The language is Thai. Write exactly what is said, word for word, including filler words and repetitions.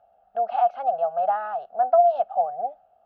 ดูแค่แอคชั่นอย่างเดียวไม่ได้มันต้องมีเหตุผล